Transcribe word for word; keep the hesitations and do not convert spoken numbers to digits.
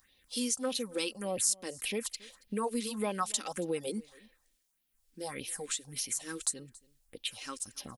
He is not a rake nor a spendthrift, nor will he run off to other women. Mary thought of Missus Houghton, but she held her tongue.